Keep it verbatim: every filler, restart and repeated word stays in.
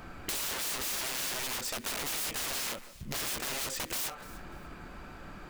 Università